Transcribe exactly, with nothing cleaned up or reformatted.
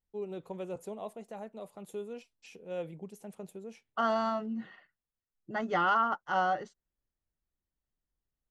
du eine Konversation aufrechterhalten auf Französisch? Äh, wie gut ist dein Französisch? Ähm, naja, äh, es